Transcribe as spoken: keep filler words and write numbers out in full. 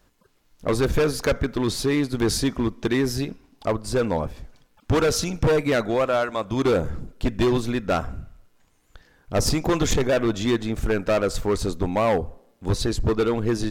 Aos Efésios capítulo seis, do versículo treze ao dezenove. Por assim peguem agora a armadura que Deus lhe dá. Assim, quando chegar o dia de enfrentar as forças do mal, vocês poderão resistir